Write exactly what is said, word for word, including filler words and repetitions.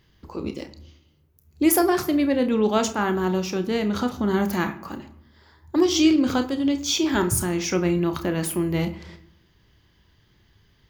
کوبیده. لیسا وقتی میبینه دروغاش برملا شده میخواد خونه رو ترک کنه. اما ژیل میخواد بدونه چی همسرش رو به این نقطه رسونده